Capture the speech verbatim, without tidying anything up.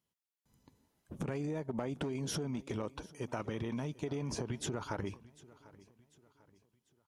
Fraideak bahitu egin zuen Mikelot, eta bere nahikeriaren zerbitzura jarri.